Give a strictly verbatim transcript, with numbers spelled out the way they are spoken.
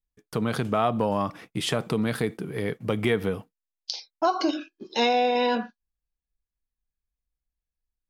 תומכת באבא, או האישה תומכת בגבר? אוקיי.